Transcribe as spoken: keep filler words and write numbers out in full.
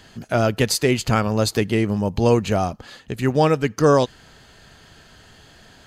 uh, get stage time unless they gave him a blowjob. If you're one of the girls